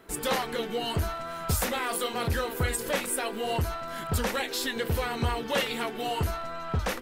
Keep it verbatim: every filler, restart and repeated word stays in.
Darker want smiles on my girlfriend's face. I want direction to find my way. I want